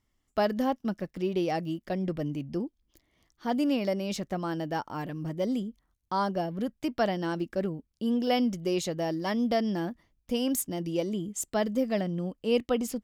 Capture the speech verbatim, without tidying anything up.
ಸ್ಪರ್ಧಾತ್ಮಕ ಕ್ರೀಡೆಯಾಗಿ ಕಂಡುಬಂದಿದ್ದು ಹದಿನೇಳನೇ ಶತಮಾನದ ಆರಂಭದಲ್ಲಿ, ಆಗ ವೃತ್ತಿಪರ ನಾವಿಕರು ಇಂಗ್ಲೆಂಡ್ ದೇಶದ ಲಂಡನ್ ನ ಥೇಮ್ಸ್ ನದಿಯಲ್ಲಿ ಸ್ಪರ್ಧೆಗಳನ್ನು ಏರ್ಪಡಿಸುತ್ತಿದ್ದರು.